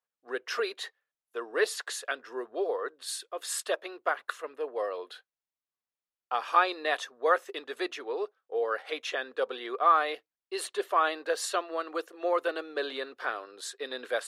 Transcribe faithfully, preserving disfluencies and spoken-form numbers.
Retreat, the risks and rewards of stepping back from the world. A high net worth individual, or H N W I, is defined as someone with more than a million pounds in investment.